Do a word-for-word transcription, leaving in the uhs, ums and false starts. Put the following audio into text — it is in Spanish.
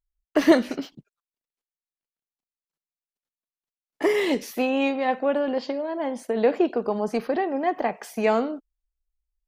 Sí, me acuerdo, lo llevaban al zoológico como si fueran una atracción.